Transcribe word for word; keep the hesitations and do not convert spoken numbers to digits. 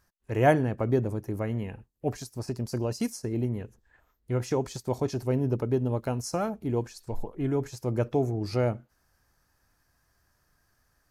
реальная победа в этой войне. Общество с этим согласится или нет? И вообще общество хочет войны до победного конца, или общество, или общество готово уже